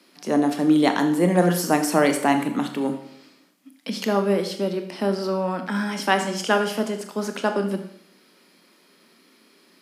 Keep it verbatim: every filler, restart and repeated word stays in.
deiner Familie ansehen? Oder würdest du sagen, sorry, ist dein Kind, mach du? Ich glaube, ich wäre die Person, ah, ich weiß nicht, ich glaube, ich hätte jetzt große Klappe und würde